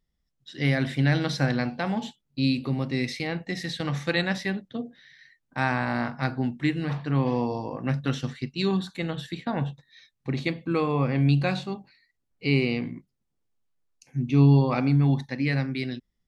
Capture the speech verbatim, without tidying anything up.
Eh, al final nos adelantamos y como te decía antes, eso nos frena, ¿cierto? A, a cumplir nuestro- nuestros objetivos que nos fijamos. Por ejemplo, en mi caso, eh, yo, a mí me gustaría también